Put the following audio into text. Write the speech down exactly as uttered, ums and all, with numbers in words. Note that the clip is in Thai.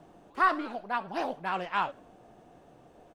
ถ้ามีหกดาวผมให้หกดาวเลยอ้าว